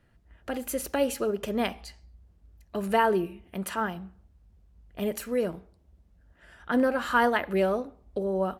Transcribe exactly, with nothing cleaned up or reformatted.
But it's a space where we connect, of value and time, and it's real. I'm not a highlight reel or